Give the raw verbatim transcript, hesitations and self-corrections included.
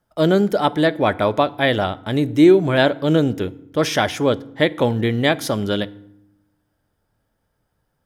अनंत आपल्याक वाटावपाक आयला आनी देव म्हळ्यार अनंत, तो शाश्वत हें कौंडिण्याक समजलें.